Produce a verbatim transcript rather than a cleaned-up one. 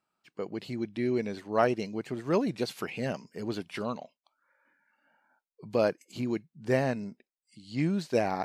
but what he would do in his writing, which was really just for him, it was a journal. But he would then use that